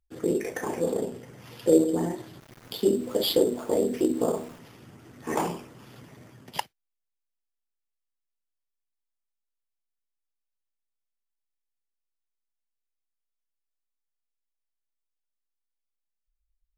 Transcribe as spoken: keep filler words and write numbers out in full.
Please, God willing. Stay blessed. Keep pushing play, people. Bye.